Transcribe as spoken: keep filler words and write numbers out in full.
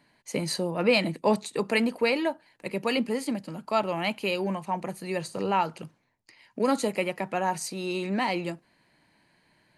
Senso, va bene, o c o prendi quello perché poi le imprese si mettono d'accordo, non è che uno fa un prezzo diverso dall'altro. Uno cerca di accaparrarsi il meglio.